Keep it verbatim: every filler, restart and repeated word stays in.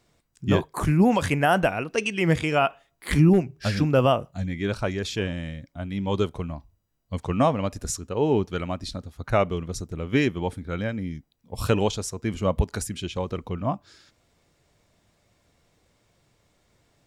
לא, כלום, אחי, נדה, לא תגיד לי מחירה, כלום, שום דבר. אני אגיד לך, יש, אני מאוד אוהב קולנוע. אוהב קולנוע, ולמדתי תסריטאות, ולמדתי שנת הפקה באוניברסיטת תל אביב, ובאופן כללי אני אוכל ראש הסרטים ושומע פודקאסטים של שעות על קולנוע.